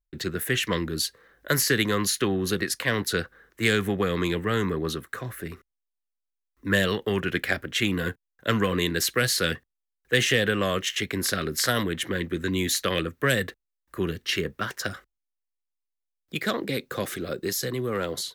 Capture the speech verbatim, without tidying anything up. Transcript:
to the fishmonger's, and sitting on stools at its counter, the overwhelming aroma was of coffee. Mel ordered a cappuccino and Ronnie an espresso. They shared a large chicken salad sandwich made with a new style of bread called a ciabatta. You can't get coffee like this anywhere else.